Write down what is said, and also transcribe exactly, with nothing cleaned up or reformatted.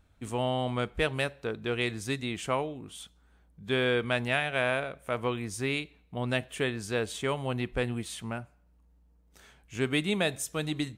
qui vont me permettre de réaliser des choses de manière à favoriser mon actualisation, mon épanouissement. Je bénis ma disponibilité